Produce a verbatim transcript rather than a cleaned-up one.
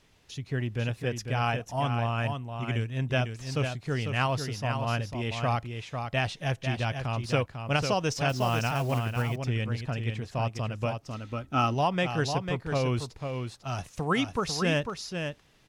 Security Benefits, Security Guide, benefits online. guide online. You can do an in-depth, an in-depth Social Security Social analysis, Security analysis online at b a schrock dash f g dot com. So when I saw this headline, I wanted to bring it to you and just kind of get your thoughts on it. But uh, lawmakers uh, have proposed uh, three percent